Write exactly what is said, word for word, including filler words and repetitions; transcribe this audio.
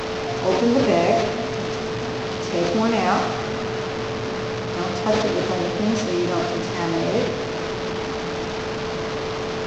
Open the bag, take one out. Don't touch it with anything so you don't contaminate it.